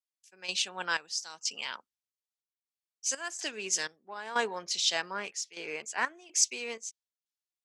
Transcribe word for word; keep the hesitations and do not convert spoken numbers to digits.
information when I was starting out. So that's the reason why I want to share my experience and the experience